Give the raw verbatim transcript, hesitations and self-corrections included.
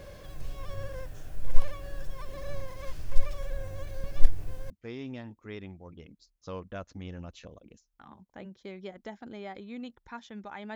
Playing and creating board games. So that's me in a nutshell, I guess. Oh, thank you. Yeah, definitely a unique passion, but I imagine